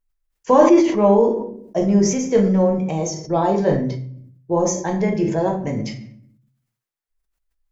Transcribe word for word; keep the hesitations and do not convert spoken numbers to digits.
For this role, a new system known as Ryland was under development.